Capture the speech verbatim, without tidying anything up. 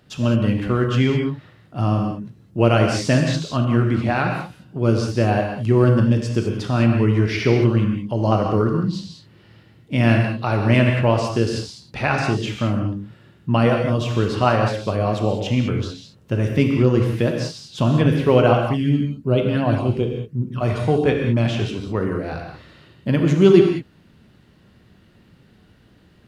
Just wanted to encourage you. Um, what I sensed on your behalf was that you're in the midst of a time where you're shouldering a lot of burdens. And I ran across this passage from My Utmost for His Highest by Oswald Chambers that I think really fits. So I'm going to throw it out for you right now. I hope it, I hope it meshes with where you're at. And it was really